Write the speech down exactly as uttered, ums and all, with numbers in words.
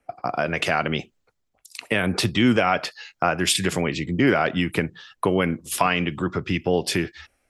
an academy. And to do that, uh, there's two different ways you can do that. You can go and find a group of people to